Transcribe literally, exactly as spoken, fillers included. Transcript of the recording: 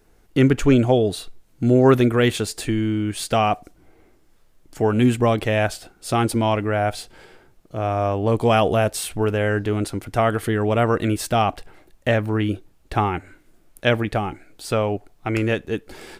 in between holes, more than gracious to stop for a news broadcast, sign some autographs. Uh, local outlets were there doing some photography or whatever, and he stopped every time. Every time. So, I mean, it, it,